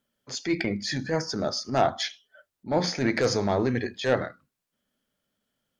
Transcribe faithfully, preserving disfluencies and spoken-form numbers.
speaking to customers much, mostly because of my limited German.